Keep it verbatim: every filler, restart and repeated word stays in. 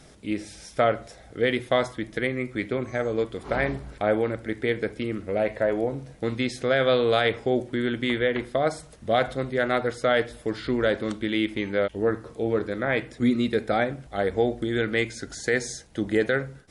is start very fast with training. We don't have a lot of time. I want to prepare the team like I want. On this level, I hope we will be very fast, but on the another side, for sure, I don't believe in the work over the night. We need a time. I hope we will make success together.